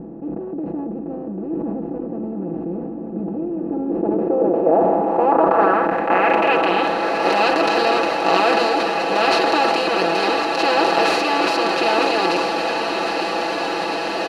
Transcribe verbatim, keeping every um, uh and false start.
एकादशाधिकद्विसहस्रतमे वर्षे विधेयकं संशोध्य कोपः आर्द्रता रागफल आडु नाशपाती मद्यं च अस्यां सूच्यां योजितम्।